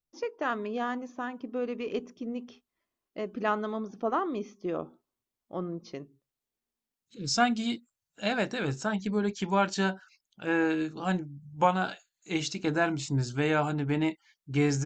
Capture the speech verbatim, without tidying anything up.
Gerçekten mi? Yani sanki böyle bir etkinlik e, planlamamızı falan mı istiyor onun için? E, Sanki evet evet sanki böyle kibarca e, hani bana eşlik eder misiniz veya hani beni